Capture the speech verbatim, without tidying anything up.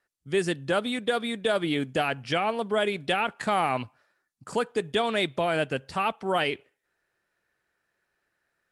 Visit w w w dot john libretti dot com. Click the donate button at the top right.